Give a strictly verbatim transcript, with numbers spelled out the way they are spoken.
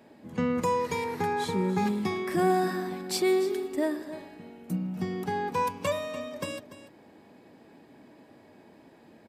是可知的。